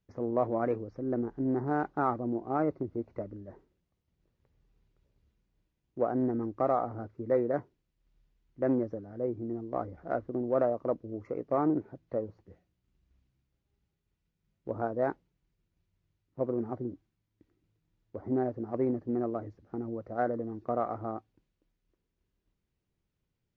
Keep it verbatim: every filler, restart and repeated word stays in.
صلى الله عليه وسلم أنها أعظم آية في كتاب الله، وأن من قرأها في ليلة لم يزل عليه من الله حافظ ولا يقربه شيطان حتى يصبح، وهذا فضل عظيم وحماية عظيمة من الله سبحانه وتعالى لمن قرأها.